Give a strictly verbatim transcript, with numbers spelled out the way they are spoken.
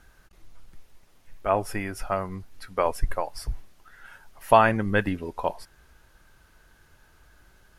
Balsey is home to Balsey Castle, a fine medieval castle.